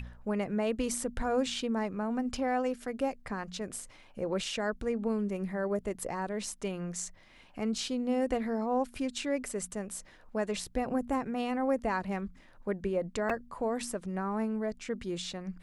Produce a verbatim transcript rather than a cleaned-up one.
When it may be supposed she might momentarily forget conscience, it was sharply wounding her with its adder stings, and she knew that her whole future existence, whether spent with that man or without him, would be a dark course of gnawing retribution.